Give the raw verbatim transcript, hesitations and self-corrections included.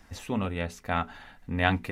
nessuno riesca neanche